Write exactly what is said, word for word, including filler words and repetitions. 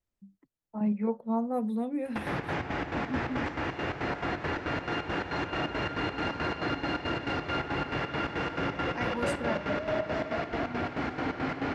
Ay yok vallahi bulamıyorum. Ay boş bıraktım.